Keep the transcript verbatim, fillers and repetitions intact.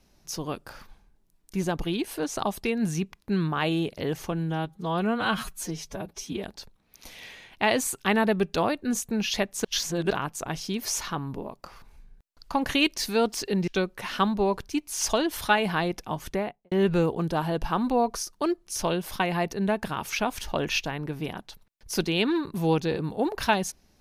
zurück. Dieser Brief ist auf den siebten Mai elfhundertneunundachtzig datiert. Er ist einer der bedeutendsten Schätze des Staatsarchivs Hamburg. Konkret wird in dem Stück Hamburg die Zollfreiheit auf der Elbe unterhalb Hamburgs und Zollfreiheit in der Grafschaft Holstein gewährt. Zudem wurde im Umkreis